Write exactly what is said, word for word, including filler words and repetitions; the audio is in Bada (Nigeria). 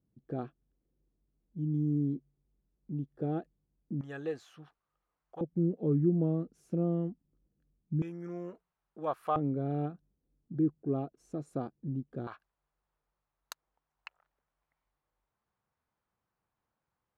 Nika ini nika nia lensu kokun oyuma sram menyu wafanga bekula sasa nika.